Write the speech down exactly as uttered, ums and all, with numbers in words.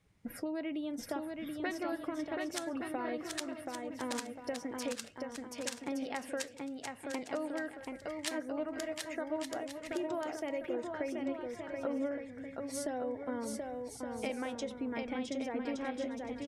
Fluidity and stuff. Fluidity and stuff. forty-five, forty-five. Um, doesn't take, doesn't take any effort, any effort, and over, and over has a little bit of trouble, but people have said it goes crazy, over. So, um, it might just be my tensions. I do have the